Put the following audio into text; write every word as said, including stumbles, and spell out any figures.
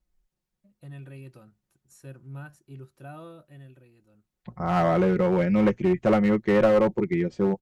en el reggaetón, ser más ilustrado en el reggaetón. Ah, vale, bro. Bueno, le escribiste al amigo que era, bro, porque yo sé